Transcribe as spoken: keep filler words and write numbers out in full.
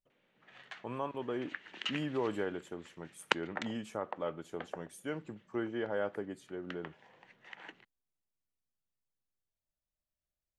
Ondan dolayı iyi bir hocayla çalışmak istiyorum. İyi şartlarda çalışmak istiyorum ki bu projeyi hayata geçirebilirim.